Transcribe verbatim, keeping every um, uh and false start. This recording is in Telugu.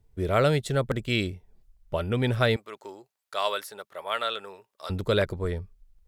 విరాళం ఇచ్చినప్పటికీ, పన్ను మినహాయింపుకు కావలసిన ప్రమాణాలను అందుకోలేకపోయాం.